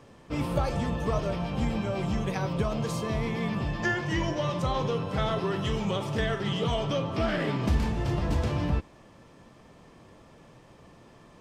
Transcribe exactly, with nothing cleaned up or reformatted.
Fight you, brother, you know you'd have done the same. If you want all the power, you must carry all the blame.